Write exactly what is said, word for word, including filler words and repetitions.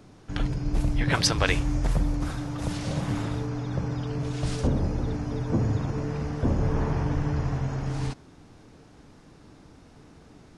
Here comes somebody.